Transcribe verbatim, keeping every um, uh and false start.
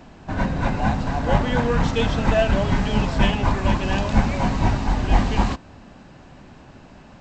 Wherever your workstation's at, all you're doing is standing for like an hour.